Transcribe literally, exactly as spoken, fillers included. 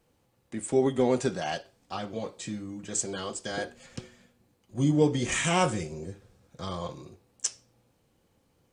before we go into that, I want to just announce that we will be having um,